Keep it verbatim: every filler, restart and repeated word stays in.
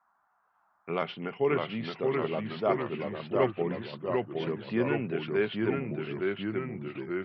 Las mejores Las vistas mejores de la ciudad de la metrópolis se obtienen desde este museo.